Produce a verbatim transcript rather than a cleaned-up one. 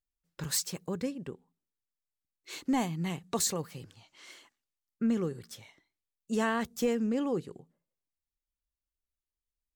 Prostě odejdu. Ne, ne, poslouchej mě. Miluju tě. Já tě miluju.